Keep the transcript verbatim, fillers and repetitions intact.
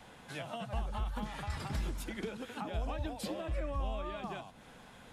지금 아, 완전 친하게 와. 어, 야, 야.